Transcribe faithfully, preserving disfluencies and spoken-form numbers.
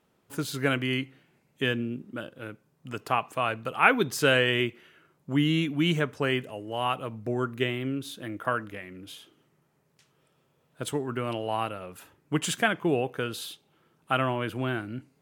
This is going to be in uh, the top five, but I would say we we have played a lot of board games and card games. That's what we're doing a lot of, which is kind of cool because I don't always win.